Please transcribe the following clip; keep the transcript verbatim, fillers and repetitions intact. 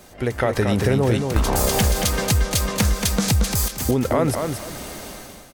Plecate dintre noi. Un an